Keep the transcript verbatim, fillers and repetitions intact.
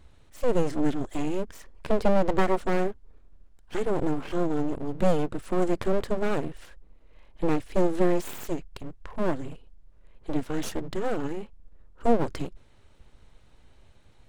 See these little eggs?" continued the butterfly. "I don't know how long it will be before they come to life, and I feel very sick and poorly, and if I should die, who will take